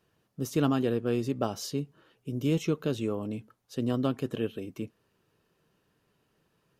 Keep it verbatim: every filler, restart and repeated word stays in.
Vestì la maglia dei Paesi Bassi in dieci occasioni, segnando anche tre reti.